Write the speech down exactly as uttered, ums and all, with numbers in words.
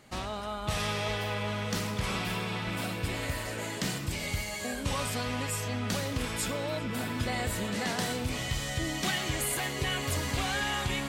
Was I listening when you told me last night? When you said not to worry,